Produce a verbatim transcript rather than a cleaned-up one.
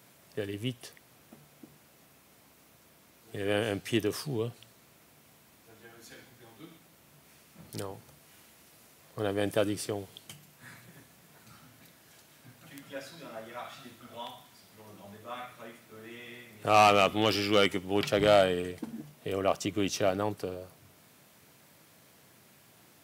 Il allait vite. Il avait un, un pied de fou. Hein. Vous aviez réussi à le couper en deux? Non. On avait interdiction. Tu le classes où dans la hiérarchie des plus grands? C'est toujours le grand débat, Cruyff, Pelé... Ah, bah, moi j'ai joué avec Bruchaga et, et Olartico Itcha à Nantes.